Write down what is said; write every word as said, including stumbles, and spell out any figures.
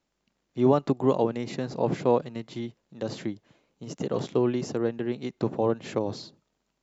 we want to grow our nation's offshore energy industry instead of slowly surrendering it to foreign shores